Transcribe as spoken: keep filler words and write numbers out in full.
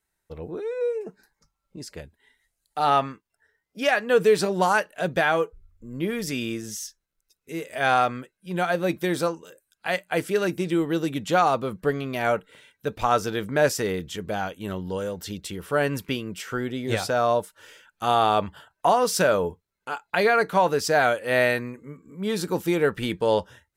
little woo. He's good. Um, yeah, no, there's a lot about Newsies. Um, you know, I like, there's a, I, I feel like they do a really good job of bringing out the positive message about, you know, loyalty to your friends, being true to yourself. Yeah. Um, also, I, I got to call this out, and musical theater people,